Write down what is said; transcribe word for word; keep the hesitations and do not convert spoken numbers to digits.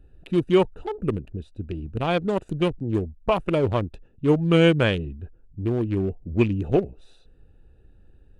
Thank you for your compliment, Mister B, but I have not forgotten your buffalo hunt, your mermaid, nor your woolly horse.